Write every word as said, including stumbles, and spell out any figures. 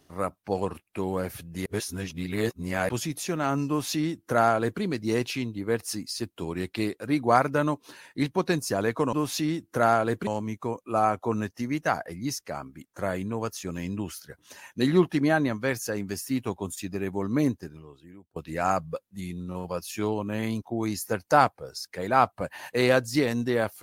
rapporto F D Business di Letnia, posizionandosi tra le prime dieci in diversi settori che riguardano il potenziale economico, tra le economico, la connettività e gli scambi tra innovazione e industria. Negli ultimi anni Anversa ha investito considerevolmente nello sviluppo di hub di innovazione in cui start-up, scale-up e aziende